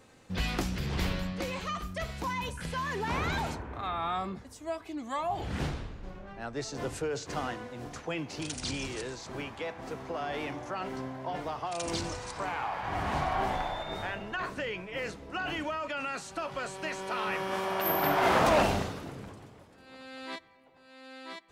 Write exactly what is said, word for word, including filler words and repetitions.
Do you have to play so loud? Um, it's rock and roll. Now, this is the first time in twenty years we get to play in front of the home crowd. And nothing is bloody well gonna stop us this time.